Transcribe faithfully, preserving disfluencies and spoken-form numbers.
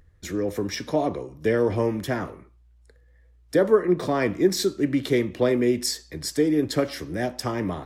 Israel from Chicago, their hometown. Deborah and Klein instantly became playmates and stayed in touch from that time on.